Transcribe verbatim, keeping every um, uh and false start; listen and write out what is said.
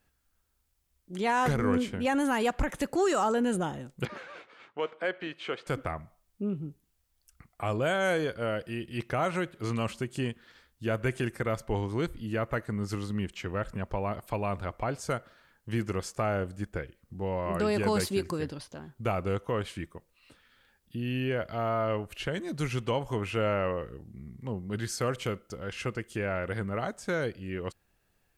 Я, Короче. я не знаю, я практикую, але не знаю. От епі щось це там. Угу. Але е, і, і кажуть, знову ж таки, я декілька разів погуглив, і я так і не зрозумів, чи верхня фаланга пальця відростає в дітей. Бо до якогось декілька... віку відростає. Так, да, до якогось віку. І е, вчені дуже довго вже ну, ресерчать, що таке регенерація, і